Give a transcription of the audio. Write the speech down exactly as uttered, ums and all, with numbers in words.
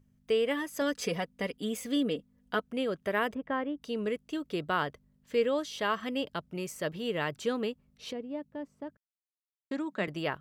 तेरह सौ छिहत्तर ईस्वी में अपने उत्तराधिकारी की मृत्यु के बाद फ़िरोज़ शाह ने अपने सभी राज्यों में शरिया का सख़्त शुरू कर दिया।